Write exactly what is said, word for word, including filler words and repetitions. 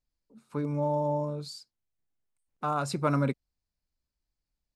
Fuimos a, sí, Panamericano.